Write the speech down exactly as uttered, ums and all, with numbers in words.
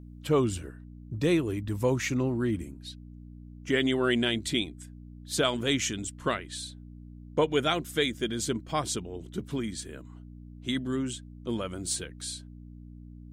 Tozer, Daily Devotional Readings. January nineteenth, Salvation's Price. But without faith it is impossible to please Him. Hebrews eleven six.